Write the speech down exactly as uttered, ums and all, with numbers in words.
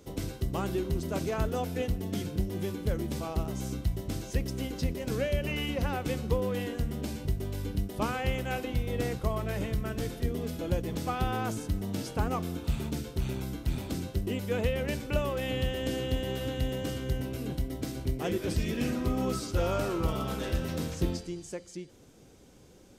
Man, the rooster galloping, he moving very fast. Sixteen chicken really have him going. Finally they corner him and refuse to let him pass. Stand up if you hear him blowing. And if you see the rooster running, sixteen sexy